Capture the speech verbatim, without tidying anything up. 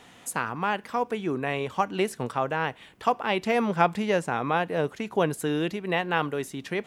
สามารถเข้าไปอยู่ในฮอตลิสต์ของเขาได้ท็อปไอเทมครับที่จะสามารถเออที่ควรซื้อที่แนะนำโดย C-Trip